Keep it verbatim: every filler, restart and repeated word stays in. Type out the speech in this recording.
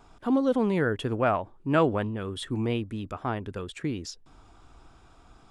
Come a little nearer to the well. No one knows who may be behind those trees.